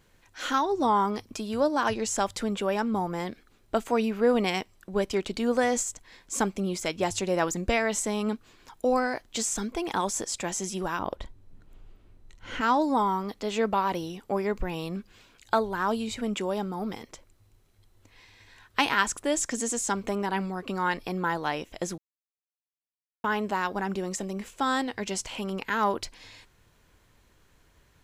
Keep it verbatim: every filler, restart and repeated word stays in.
How long do you allow yourself to enjoy a moment before you ruin it with your to-do list, something you said yesterday that was embarrassing, or just something else that stresses you out? How long does your body or your brain allow you to enjoy a moment? I ask this because this is something that I'm working on in my life as well. I find that when I'm doing something fun or just hanging out,